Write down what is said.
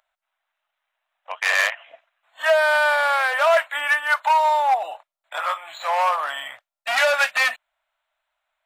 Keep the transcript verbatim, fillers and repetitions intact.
Okay. Yay! I peed in your pool! And I'm sorry. The other did